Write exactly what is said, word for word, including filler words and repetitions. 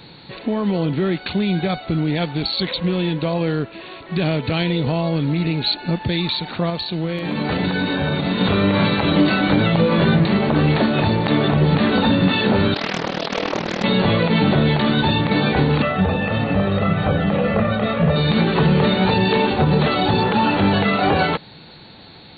formal and very cleaned up, and we have this six million dollar uh, dining hall and meeting space across the way.